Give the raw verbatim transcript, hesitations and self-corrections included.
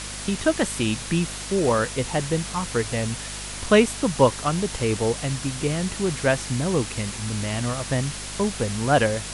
He took a seat before it had been offered him, placed the book on the table, and began to address Mellowkent in the manner of an open letter.